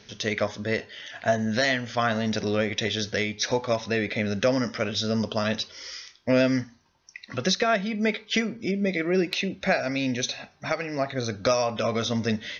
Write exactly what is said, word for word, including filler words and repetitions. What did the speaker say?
to take off a bit, and then finally into the lower Cretaceous they took off. They became the dominant predators on the planet. Um, but this guy, he'd make a cute, he'd make a really cute pet. I mean, just having him like as a guard dog or something,